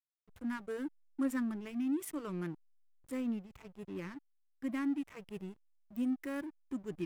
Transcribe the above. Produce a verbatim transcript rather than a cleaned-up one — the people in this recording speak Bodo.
सावथुनाबो मोजां मोनलायनायनि सल'मोन, जायनि दिथागिरिया गोदान दिथागिरि दिनकर तूगुदीप।